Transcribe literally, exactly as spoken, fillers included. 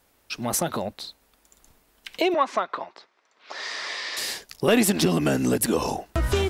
moins cinquante. Et moins cinquante. Ladies and gentlemen, let's go.